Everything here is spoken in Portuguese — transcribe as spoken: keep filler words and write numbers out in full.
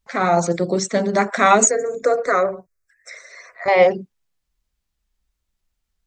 Casa, tô gostando da casa no total. É,